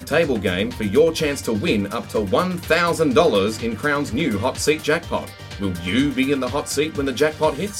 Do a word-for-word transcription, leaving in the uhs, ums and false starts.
table game for your chance to win up to one thousand dollars in Crown's new Hot Seat Jackpot. Will you be in the hot seat when the jackpot hits?